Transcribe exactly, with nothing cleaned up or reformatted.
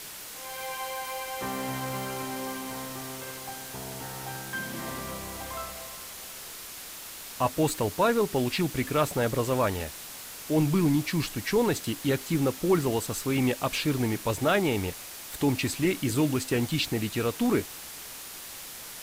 Апостол Павел получил прекрасное образование. Он был не чужд учености и активно пользовался своими обширными познаниями, в том числе из области античной литературы,